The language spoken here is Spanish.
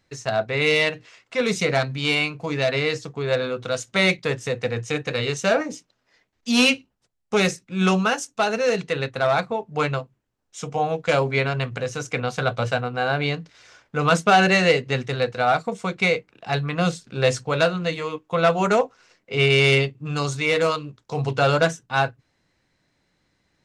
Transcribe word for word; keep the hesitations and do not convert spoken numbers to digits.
saber, que lo hicieran bien, cuidar esto, cuidar el otro aspecto, etcétera, etcétera, ya sabes. Y pues lo más padre del teletrabajo, bueno, supongo que hubieron empresas que no se la pasaron nada bien. Lo más padre de- del teletrabajo fue que al menos la escuela donde yo colaboro, eh, nos dieron computadoras a